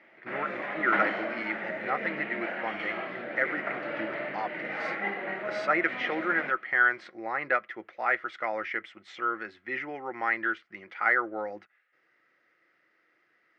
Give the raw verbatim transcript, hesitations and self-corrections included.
Norton feared, I believe, had nothing to do with funding, everything to do with optics. The sight of children and their parents lined up to apply for scholarships would serve as visual reminders to the entire world